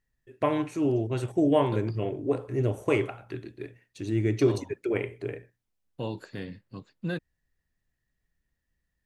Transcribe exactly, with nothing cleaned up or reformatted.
帮助或是互望的那种问那种会吧，对对对，就是一个救济的哦队，对。，OK OK，那